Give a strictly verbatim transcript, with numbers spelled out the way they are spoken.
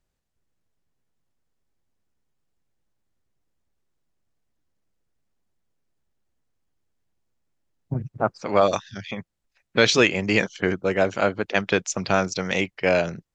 That's well, I mean, especially Indian food. Like I've I've attempted sometimes to make um